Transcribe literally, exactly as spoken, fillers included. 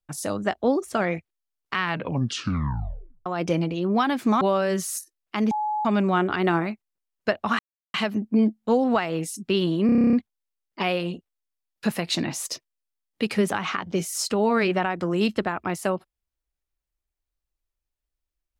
ourselves that also add on to our identity. One of mine was, and this is a common one, I know, but I have always been a perfectionist because I had this story that I believed about myself.